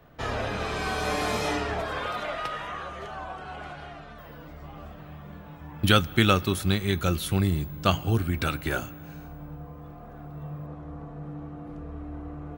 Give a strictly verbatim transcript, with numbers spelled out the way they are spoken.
जद पिलातुस ने यह गल सुनी तां होर भी डर गया।